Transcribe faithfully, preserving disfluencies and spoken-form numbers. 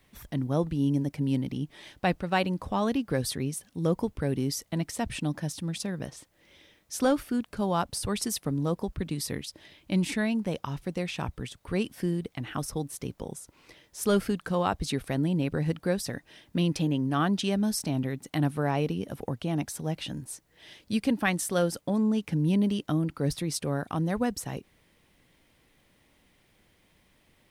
and well-being in the community by providing quality groceries, local produce, and exceptional customer service. Slow Food Co-op sources from local producers, ensuring they offer their shoppers great food and household staples. Slow Food Co-op is your friendly neighborhood grocer, maintaining non-G M O standards and a variety of organic selections. You can find Slow's only community-owned grocery store on their website.